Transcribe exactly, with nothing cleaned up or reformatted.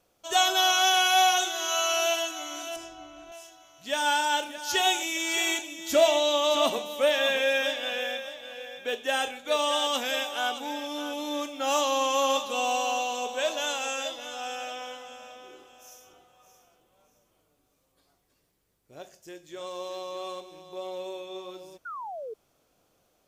گرچه این تحفه به درگاه عمو ناقابل است. وقت جام باز